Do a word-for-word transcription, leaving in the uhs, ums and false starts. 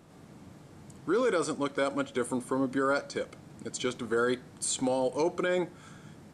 Really doesn't look that much different from a burette tip. It's just a very small opening.